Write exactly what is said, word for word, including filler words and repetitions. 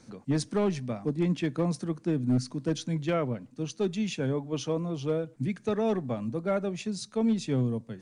Jest prośba o podjęcie konstruktywnych, skutecznych działań. Toż to dzisiaj ogłoszono, że Viktor Orban dogadał się z Komisją Europejską.